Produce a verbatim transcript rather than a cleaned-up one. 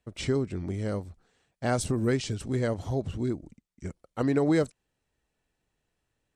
have children. We have aspirations. We have hopes. We, I mean, we have